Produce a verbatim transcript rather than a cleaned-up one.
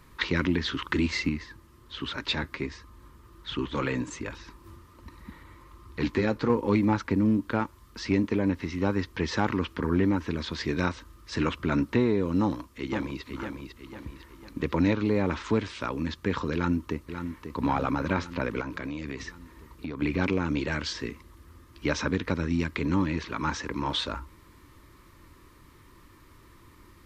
hojearle sus crisis, sus achaques, sus dolencias. El teatro, hoy más que nunca, siente la necesidad de expresar los problemas de la sociedad, se los plantee o no ella misma, ella misma, ella misma, de ponerle a la fuerza un espejo delante, como a la madrastra de Blancanieves, y obligarla a mirarse y a saber cada día que no es la más hermosa,